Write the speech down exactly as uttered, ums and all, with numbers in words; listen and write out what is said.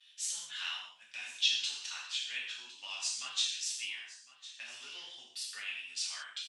Somehow, at that gentle touch, Red Coat lost much of his fear, and a little hope sprang in his heart.